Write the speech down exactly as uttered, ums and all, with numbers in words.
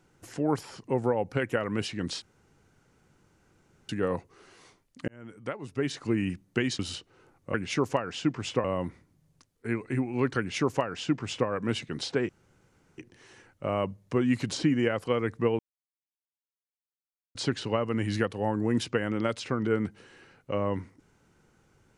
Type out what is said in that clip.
fourth overall pick out of Michigan ago, and that was basically basis like a surefire superstar. Um, he, he looked like a surefire superstar at Michigan State, uh, but you could see the athletic build. six eleven, he's got the long wingspan, and that's turned in um,